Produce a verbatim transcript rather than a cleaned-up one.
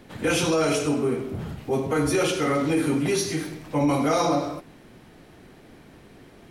Я желаю, чтобы вот поддержка родных и близких помогала